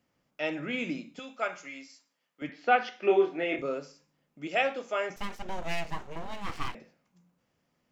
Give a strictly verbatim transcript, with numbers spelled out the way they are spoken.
And really, two countries with such close neighbors, we have to find sensible ways of moving ahead.